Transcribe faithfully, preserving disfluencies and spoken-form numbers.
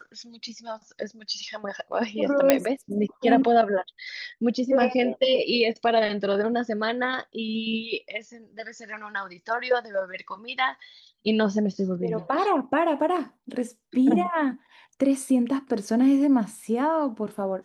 es muchísima, es muchísima, ay, hasta me ves, ni siquiera puedo hablar. Muchísima gente y es para dentro de una semana y es, debe ser en un auditorio, debe haber comida y no se me estoy volviendo. Pero para, para, para, respira. trescientas personas es demasiado, por favor.